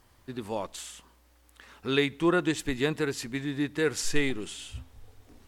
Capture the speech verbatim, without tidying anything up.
de votos. Leitura do expediente recebido de terceiros.